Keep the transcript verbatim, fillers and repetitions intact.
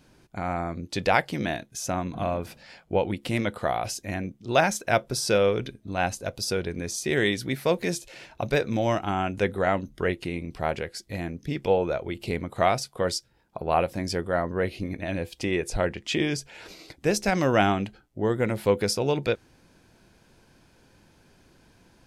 um, to document some of what we came across. And last episode, last episode in this series, we focused a bit more on the groundbreaking projects and people that we came across. Of course, a lot of things are groundbreaking in N F T. It's hard to choose. This time around, we're going to focus a little bit